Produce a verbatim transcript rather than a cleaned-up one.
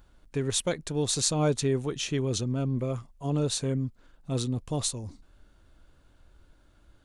The respectable society of which he was a member honours him as an apostle.